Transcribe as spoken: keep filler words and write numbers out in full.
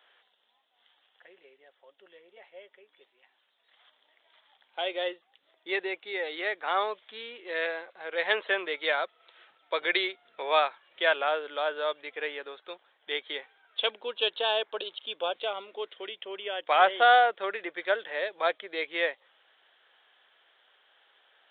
कई ले लिया फोटो ले लिया है कई के लिया। हाय गाइस, ये देखिए ये गांव की रहन सहन देखिए आप। पगड़ी वाह क्या लाज लाजवाब दिख रही है दोस्तों। देखिए सब कुछ अच्छा है पर इसकी भाषा हमको थोड़ी थोड़ी आती है। भाषा थोड़ी डिफिकल्ट है। बाकी देखिए